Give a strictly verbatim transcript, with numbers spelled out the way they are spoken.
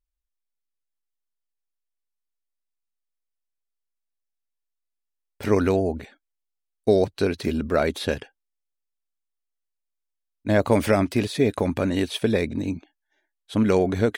Prolog. Åter till Brideshead. När jag kom fram till C-kompaniets förläggning, som låg högt